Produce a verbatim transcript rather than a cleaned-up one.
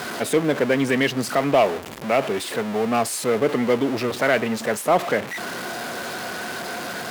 особенно когда не замешаны скандалы, да, то есть как бы у нас в этом году уже вторая тренерская отставка.